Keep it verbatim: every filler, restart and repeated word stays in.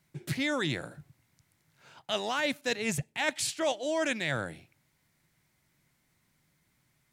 superior, a life that is extraordinary.